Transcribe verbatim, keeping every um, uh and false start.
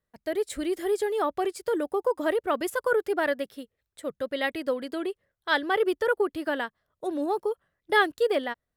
ହାତରେ ଛୁରୀ ଧରି ଜଣେ ଅପରିଚିତ ଲୋକକୁ ଘରେ ପ୍ରବେଶ କରୁଥିବାର ଦେଖି ଛୋଟ ପିଲାଟି ଦୌଡ଼ି ଦୌଡ଼ି ଆଲମାରୀ ଭିତରକୁ ଉଠିଗଲା ଓ ମୁହଁକୁ ଢାଙ୍କିଦେଲା।